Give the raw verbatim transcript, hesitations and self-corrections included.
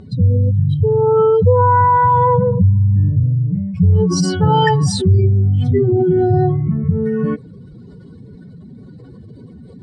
Sweet children, kiss my sweet children.